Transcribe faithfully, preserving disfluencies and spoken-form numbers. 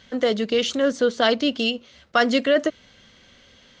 educational society की पंजीकृत